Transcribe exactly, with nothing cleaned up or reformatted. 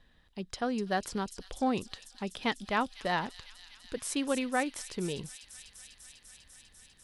I tell you that's not the point. I can't doubt that. But see what he writes to me.